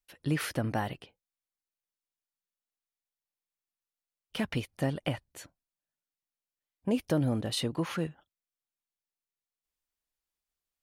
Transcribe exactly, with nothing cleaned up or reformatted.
Lichtenberg. Kapitel ett. nittonhundratjugosju.